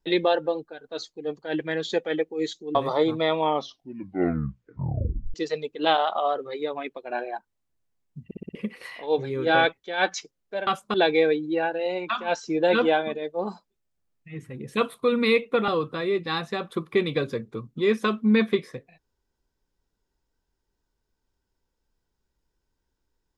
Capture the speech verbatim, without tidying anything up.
पहली बार बंक कर रहा था स्कूल में, पहले मैंने उससे पहले कोई स्कूल अब नहीं भाई था। मैं वहाँ स्कूल पीछे से निकला और भैया वहीं पकड़ा गया। ओ ये होता भैया है। क्या छिक्कर रास्ता लगे भैया, रे सब क्या सीधा सब किया मेरे को। नहीं सही है, सब स्कूल में एक तरह होता है ये जहाँ से आप छुप के निकल सकते हो, ये सब में फिक्स है।